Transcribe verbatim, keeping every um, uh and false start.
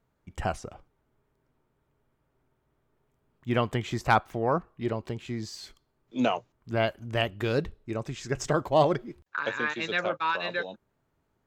Tessa. You don't think she's top four? You don't think she's no that that good? You don't think she's got star quality? I, I think she's I, I never bought into.